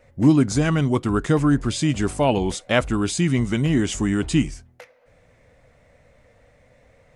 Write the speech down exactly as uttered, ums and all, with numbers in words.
We'll examine what the recovery procedure follows after receiving veneers for your teeth.